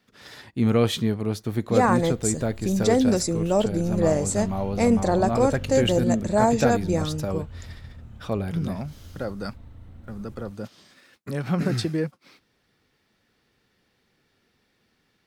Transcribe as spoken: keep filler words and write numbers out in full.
im rośnie po prostu wykładniczo, to i tak jest cały czas, un lord inglese, mało, za mało, entra alla corte del Raja Bianco. Cholerny. No, prawda, prawda, prawda. Ja mam na ciebie